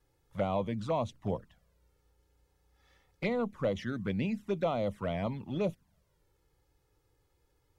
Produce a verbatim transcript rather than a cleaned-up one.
valve exhaust port. Air pressure beneath the diaphragm lift.